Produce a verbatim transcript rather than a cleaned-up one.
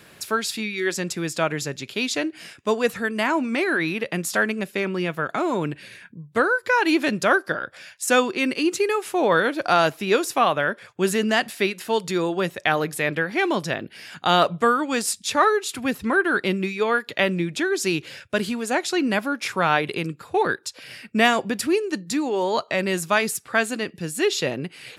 first few years into his daughter's education, but with her now married and starting a family of her own, Burr got even darker. So in eighteen oh four, uh, Theo's father was in that fateful duel with Alexander Hamilton. Uh, Burr was charged with murder in New York and New Jersey, but he was actually never tried in court. Now, between the duel and his vice president position,